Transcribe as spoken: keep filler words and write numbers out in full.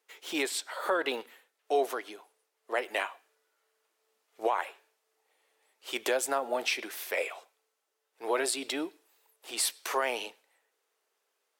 He is hurting over you right now. Why? He does not want you to fail. And what does he do? He's praying